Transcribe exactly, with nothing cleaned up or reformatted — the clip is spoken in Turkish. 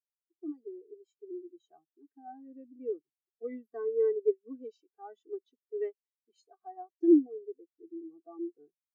Buna göre ilişkinin gidişatına karar verebiliyoruz. O yüzden yani bir ruh eşi karşıma çıktı ve işte hayatım boyunca beklediğim adamdı.